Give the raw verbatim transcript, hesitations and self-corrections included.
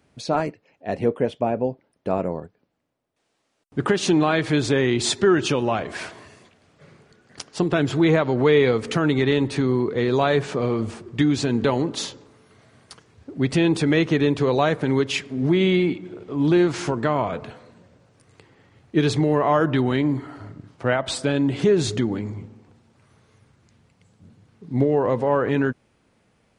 site at hillcrest bible dot org. The Christian life is a spiritual life. Sometimes we have a way of turning it into a life of do's and don'ts. We tend to make it into a life in which we live for God. It is more our doing, perhaps, than His doing. More of our inner